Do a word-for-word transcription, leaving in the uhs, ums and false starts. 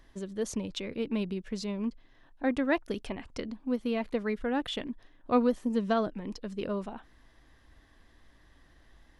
of this nature, it may be presumed, are directly connected with the act of reproduction, or with the development of the ova.